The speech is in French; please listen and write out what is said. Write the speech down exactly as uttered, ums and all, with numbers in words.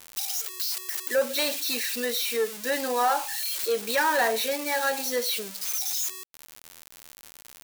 L'objectif, monsieur Benoît, est bien la généralisation.